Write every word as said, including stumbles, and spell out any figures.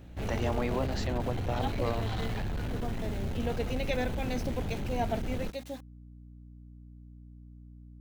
Estaría muy bueno si me cuentas algo. Y lo que tiene que ver con esto, porque es que a partir del que hecho